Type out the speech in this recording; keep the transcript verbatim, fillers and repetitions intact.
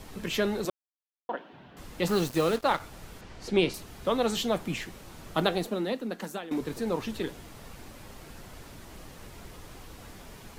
запрещенный. Если же сделали так, смесь, то она разрешена в пищу. Однако, несмотря на это, наказали мудрецы нарушителя.